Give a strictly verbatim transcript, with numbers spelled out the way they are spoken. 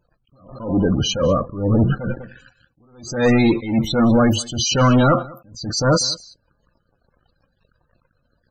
all we did was show up, really. What do they say? eighty percent of life's just showing up and success.